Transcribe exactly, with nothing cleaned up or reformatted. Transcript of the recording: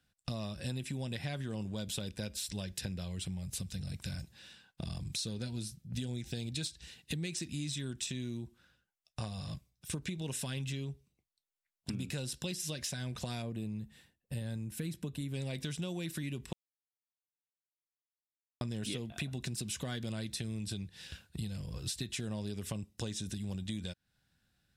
Uh, and if you want to have your own website, that's like ten dollars a month, something like that. Um, so that was the only thing. It just, it makes it easier to, uh, for people to find you, mm-hmm. because places like SoundCloud and, and Facebook, even, like, there's no way for you to put on there yeah. so people can subscribe on iTunes and, you know, Stitcher and all the other fun places that you want to do that.